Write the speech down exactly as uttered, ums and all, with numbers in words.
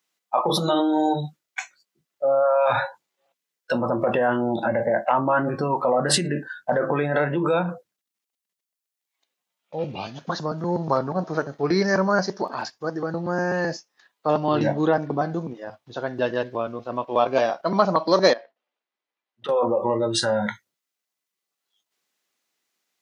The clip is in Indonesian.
aku seneng uh, tempat-tempat yang ada kayak taman gitu. Kalau ada sih ada kuliner juga. Oh banyak mas Bandung. Bandung kan pusatnya kuliner mas. Itu asik banget di Bandung mas. Kalau mau iya. liburan ke Bandung nih ya, misalkan jalan-jalan ke Bandung sama keluarga ya. Kamu mas sama keluarga ya? Coba keluarga besar.